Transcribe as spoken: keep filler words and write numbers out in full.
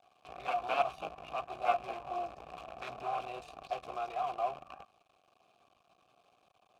You got a lot of super truckers out here who been doing this X amount of, I don't know,